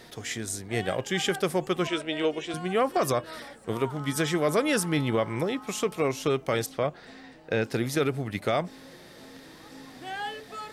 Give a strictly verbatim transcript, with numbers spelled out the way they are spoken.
To się zmienia. Oczywiście w T V P to się zmieniło, bo się zmieniła władza. W Republice się władza nie zmieniła. No i proszę, proszę państwa, e, Telewizja Republika